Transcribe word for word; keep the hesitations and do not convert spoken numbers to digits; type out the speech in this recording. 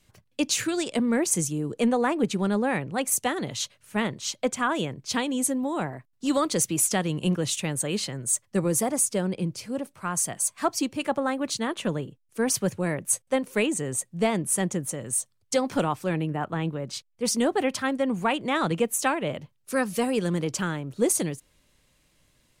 It truly immerses you in the language you want to learn, like Spanish, French, Italian, Chinese, and more. You won't just be studying English translations. The Rosetta Stone intuitive process helps you pick up a language naturally, first with words, then phrases, then sentences. Don't put off learning that language. There's no better time than right now to get started. For a very limited time, listeners